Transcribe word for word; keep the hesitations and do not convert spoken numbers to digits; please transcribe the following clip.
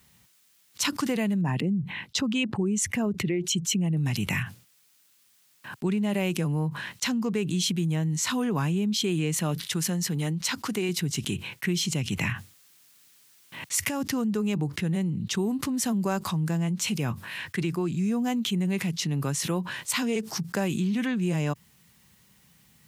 차쿠대라는 말은 초기 보이스카우트를 지칭하는 말이다. 우리나라의 경우 천구백이십이 년 서울 와이엠씨에이에서 조선소년 차쿠대의 조직이 그 시작이다. 스카우트 운동의 목표는 좋은 품성과 건강한 체력 그리고 유용한 기능을 갖추는 것으로 사회, 국가, 인류를 위하여